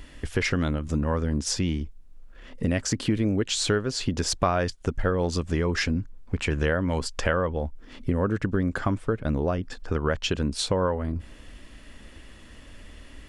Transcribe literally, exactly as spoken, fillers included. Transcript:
fisherman of the northern sea. In executing which service he despised the perils of the ocean, which are there most terrible, in order to bring comfort and light to the wretched and sorrowing.